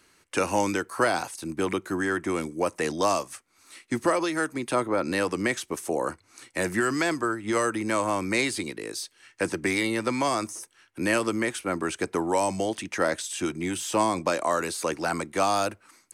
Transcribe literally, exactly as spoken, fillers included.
to hone their craft and build a career doing what they love. You've probably heard me talk about Nail the Mix before, and if you're a member, you already know how amazing it is. At the beginning of the month, Nail the Mix members get the raw multi-tracks to a new song by artists like Lamb of God,